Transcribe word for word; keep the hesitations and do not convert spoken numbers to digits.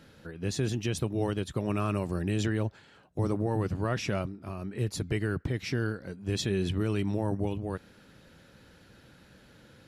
This isn't just the war that's going on over in Israel or the war with Russia. Um, it's a bigger picture. This is really more World War